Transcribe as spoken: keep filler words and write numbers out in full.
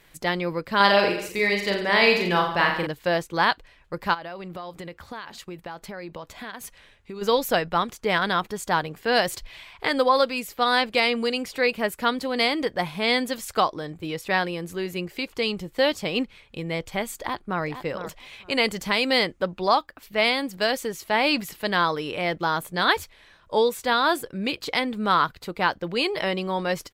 Daniel Ricciardo experienced a major knockback in the first lap. Ricciardo involved in a clash with Valtteri Bottas, who was also bumped down after starting first. And the Wallabies' five-game winning streak has come to an end at the hands of Scotland, the Australians losing fifteen to thirteen in their test at Murrayfield. In entertainment, the Block Fans versus Faves finale aired last night. All-Stars Mitch and Mark took out the win, earning almost